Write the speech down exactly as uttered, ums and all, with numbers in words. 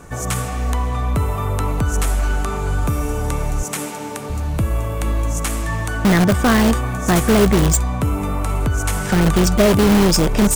Number five, by Playbees. Find these baby music and